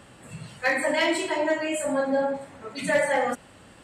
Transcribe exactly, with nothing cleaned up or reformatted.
कारण सगळ्यांची काही ना काही संबंध पिचड साहेब